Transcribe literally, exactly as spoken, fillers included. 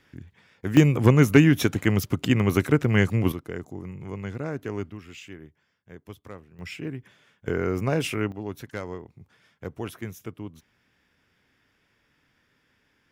Він, вони здаються такими спокійними, закритими, як музика, яку вони грають, але дуже щирі, по-справжньому щирі. Знаєш, було цікаво, Польський інститут